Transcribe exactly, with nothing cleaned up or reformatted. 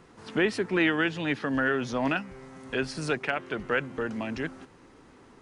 It's basically originally from Arizona. This is a captive bred bird, mind you.